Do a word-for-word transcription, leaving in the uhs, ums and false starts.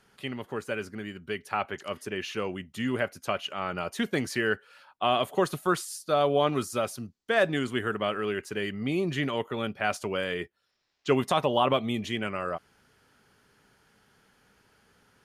Kingdom, of course, that is going to be the big topic of today's show. We do have to touch on uh, two things here. Uh, of course, the first uh, one was uh, some bad news we heard about earlier today. Mean Gene Okerlund passed away. Joe, we've talked a lot about Mean Gene on our uh,